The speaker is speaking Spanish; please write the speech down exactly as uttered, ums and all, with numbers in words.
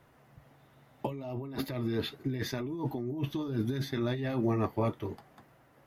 Hola, buenas tardes. Les saludo con gusto desde Celaya, Guanajuato.